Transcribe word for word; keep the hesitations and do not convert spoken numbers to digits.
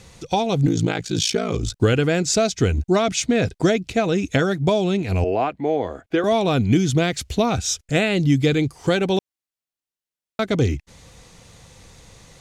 all of Newsmax's shows, Greta Van Susteren, Rob Schmidt, Greg Kelly, Eric Bowling, and a lot more. They're all on Newsmax Plus, and you get incredible Huckabee.